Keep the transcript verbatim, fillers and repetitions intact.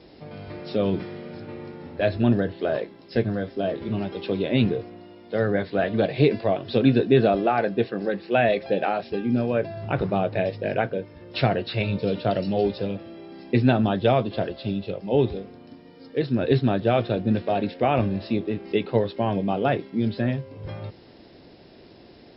So that's one red flag. Second red flag, you don't have to control your anger. Third red flag, you got a hitting problem. So these are, there's a lot of different red flags that I said, you know what, I could bypass that. I could try to change her, try to mold her. It's not my job to try to change her or mold her. It's my it's my job to identify these problems and see if they, they correspond with my life. You know what I'm saying?